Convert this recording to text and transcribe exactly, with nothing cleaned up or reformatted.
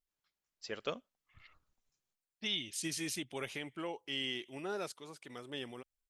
¿cierto? Sí, sí, sí, sí. Por ejemplo, eh, una de las cosas que más me llamó la